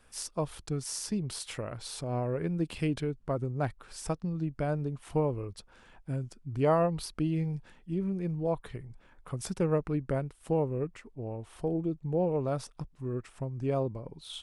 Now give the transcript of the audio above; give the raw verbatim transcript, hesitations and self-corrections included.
of the seamstress are indicated by the neck suddenly bending forward and the arms being, even in walking, considerably bent forward or folded more or less upward from the elbows.